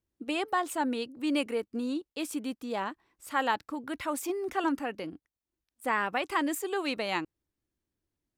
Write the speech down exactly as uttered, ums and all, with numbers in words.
बे बालसामिक विनैग्रेटनि एसिदिटिआ सालादखौ गोथावसिन खालामथारदों, जाबाय थानोसो लुबैबाय आं।